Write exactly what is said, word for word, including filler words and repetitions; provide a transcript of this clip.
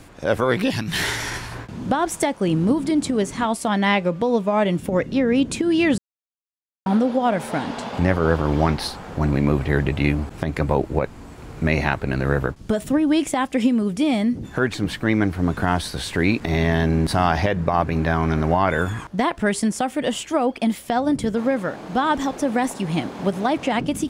ever again. Bob Steckley moved into his house on Niagara Boulevard in Fort Erie two years ago on the waterfront. Never ever once when we moved here did you think about what may happen in the river. But three weeks after he moved in, heard some screaming from across the street and saw a head bobbing down in the water. That person suffered a stroke and fell into the river. Bob helped to rescue him. With life jackets, he